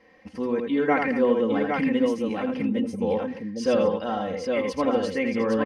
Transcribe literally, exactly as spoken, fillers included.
fluid, you're not going to be able to like convince the unconvincible. So, uh, so it's one of those things where like